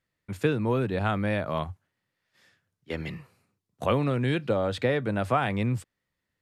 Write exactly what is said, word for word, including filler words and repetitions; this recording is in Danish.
en fed måde, det her med at jamen, prøve noget nyt og skabe en erfaring inden for